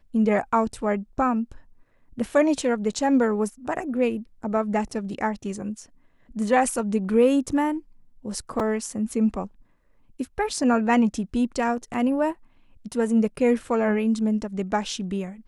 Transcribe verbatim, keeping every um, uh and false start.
in their outward pomp, the furniture of the chamber was but a grade above that of the artisans. The dress of the great man was coarse and simple. If personal vanity peeped out anywhere, it was in the careful arrangement of the bushy beard.